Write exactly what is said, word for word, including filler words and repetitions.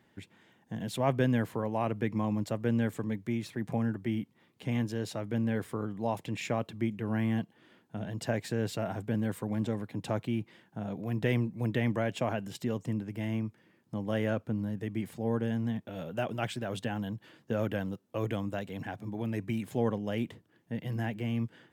And so I've been there for a lot of big moments. I've been there for McBee's three-pointer to beat Kansas. I've been there for Lofton's shot to beat Durant uh, in Texas. I've been there for wins over Kentucky. Uh, when Dame when Dame Bradshaw had the steal at the end of the game, the layup, and they, they beat Florida in there. Uh, that actually that was down in the O-Dome. The O-Dome that game happened, but when they beat Florida late in that game,